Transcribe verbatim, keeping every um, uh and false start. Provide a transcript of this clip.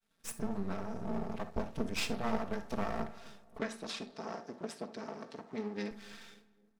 esiste un uh, rapporto viscerale tra questa città e questo teatro, quindi